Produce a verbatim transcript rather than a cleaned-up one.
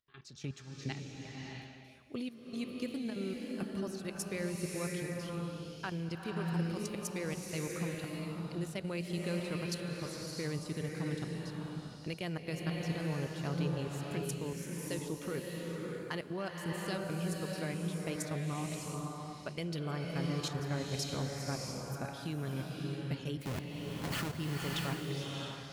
attitude towards men. Well, you've, you've given them a positive experience of working with you, and if people have had a positive experience, they will comment on it. In the same way, if you go to a restaurant with a positive experience, you're going to comment on it. And again, that goes back to another one of Cialdini's principles, social proof. And it works in so many, his book's very much based on marketing, but the underlying foundation is very, very strong. It's about, it's about human behaviour and how humans interact.